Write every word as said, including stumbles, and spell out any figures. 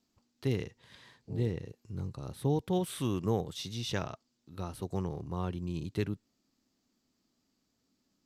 て、でなんか相当数の支持者がそこの周りにいてる